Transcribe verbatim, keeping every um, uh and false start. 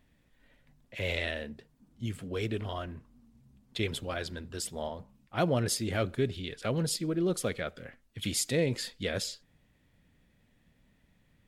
and you've waited on James Wiseman this long, I want to see how good he is. I want to see what he looks like out there. If he stinks, yes.